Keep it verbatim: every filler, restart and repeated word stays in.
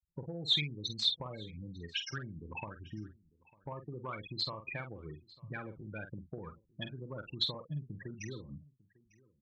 The whole scene was inspiring in the extreme to the heart of youth. Far to the right he saw cavalry galloping back and forth, and to the left he saw infantry drilling.